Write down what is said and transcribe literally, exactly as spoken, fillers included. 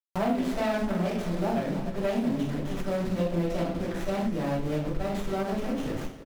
I understand from Rachel's letter that the Raymond Church is going to make an attempt to extend the idea of the French to other churches.